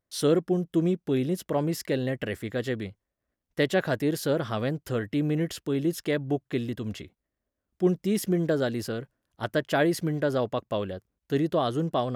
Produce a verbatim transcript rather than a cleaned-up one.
Sir पूण तुमी पयलींच प्रॉमिस केल्लें ट्रॅफिकाचेंबी. तेच्या खातीर सर हांवेन थर्टी मिनिट्स पयलींच कॅब बूक केल्ली तुमची. पूण तीस मिण्टां जालीं सर, आतां चाळीस मिण्टां जावपाक पावल्यांत, तरी तो आजून पावना.